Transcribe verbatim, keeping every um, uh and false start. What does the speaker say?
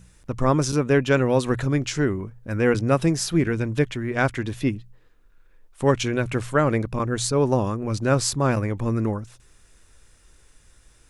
The promises of their generals were coming true, and there is nothing sweeter than victory after defeat. Fortune, after frowning upon her so long, was now smiling upon the north.